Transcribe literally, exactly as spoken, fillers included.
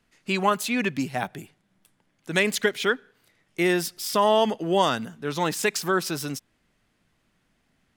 He wants you to be happy. The main scripture is Psalm one. There's only six verses in